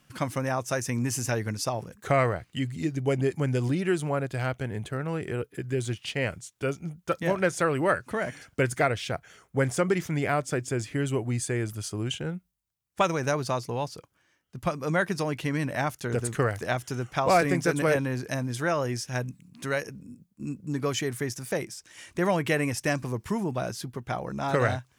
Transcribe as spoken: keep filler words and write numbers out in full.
come from the outside saying this is how you're going to solve it. Correct. You, you when the when the leaders want it to happen internally, it, it, there's a chance. Doesn't yeah. won't necessarily work. Correct. But it's got a shot. When somebody from the outside says, "Here's what we say is the solution." By the way, that was Oslo also. The Americans only came in after that's the, correct. After the Palestinians well, I think that's and, what... and, and Israelis had direct, negotiated face to face. They were only getting a stamp of approval by a superpower, not correct. A,